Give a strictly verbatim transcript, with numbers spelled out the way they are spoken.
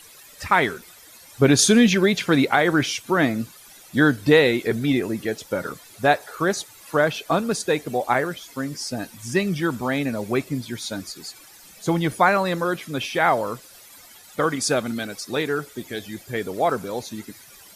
tired. But as soon as you reach for the Irish Spring, your day immediately gets better. That crisp, fresh, unmistakable Irish Spring scent zings your brain and awakens your senses. So when you finally emerge from the shower, thirty-seven minutes later, because you've paid the water bill, so you can